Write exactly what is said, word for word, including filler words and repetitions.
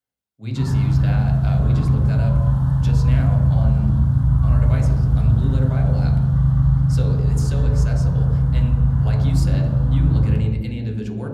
We just used that, uh, we just looked that up just now on, on our devices, on the Blue Letter Bible app. So it's so accessible. And like you said, you can look at any, any individual word